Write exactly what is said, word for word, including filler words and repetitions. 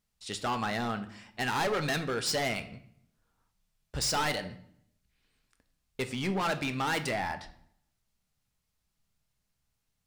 just on my own. And I remember saying, Poseidon, if you want to be my dad,